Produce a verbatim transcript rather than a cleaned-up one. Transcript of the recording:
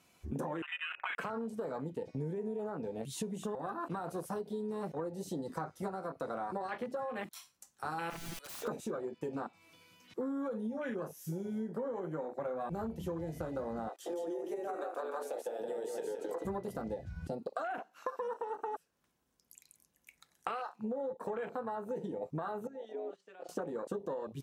どういう缶自体が見て、濡れ濡れなんだよね。びしょびしょ。まあちょっと最近ね、俺自身に活気がなかったから、もう開けちゃおうね。あー、少しは言ってんな。うーわ、匂いはすごい多いよ、これは。なんて表現したらいいんだろうな。昨日家系ラーメン食べましたみたいな匂いしてる。これ持ってきたんで、ちゃんと。ああ、もうこれはまずいよ。まずい色してらっしゃるよ。ちょっとびっ